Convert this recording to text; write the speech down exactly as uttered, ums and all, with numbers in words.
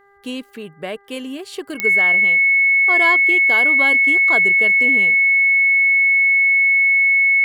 کے feed back کے لیے شکر گزار ہیں اور آپ کے کاروبار کی قدر کرتے ہیں۔